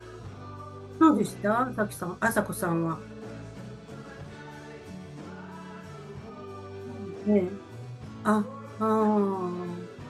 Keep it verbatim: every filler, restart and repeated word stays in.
そうでしたさきさん、あさこさんは。ねえ。あ、ああ。